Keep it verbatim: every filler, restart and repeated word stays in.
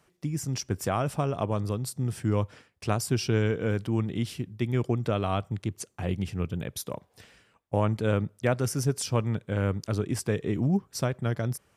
diesen Spezialfall, aber ansonsten für klassische äh, Du und ich Dinge runterladen gibt es eigentlich nur den App Store. Und ähm, ja, das ist jetzt schon, äh, also ist der E U seit einer ganz